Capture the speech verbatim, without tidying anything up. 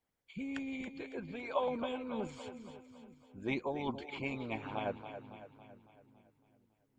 Heed the omens, the old king had